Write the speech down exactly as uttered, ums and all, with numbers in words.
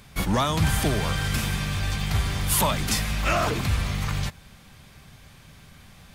Round four. Fight.